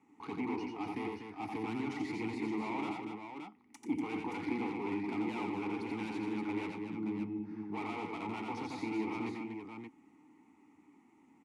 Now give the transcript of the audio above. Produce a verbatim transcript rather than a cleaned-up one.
objetivos hace, hace un año y siguen siendo ahora, y poder corregir o poder cambiar o poder destinar ese dinero que había guardado para una cosa si realmente